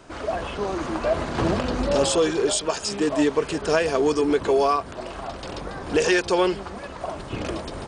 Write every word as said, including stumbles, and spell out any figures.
taasoo subax sideedii barkii tahay hawadu imika waa lix iyo toban